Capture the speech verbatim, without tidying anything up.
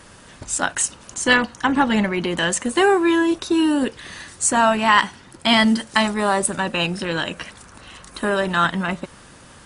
Sucks. So I'm probably going to redo those because they were really cute. So yeah, and I realized that my bangs are like totally not in my face.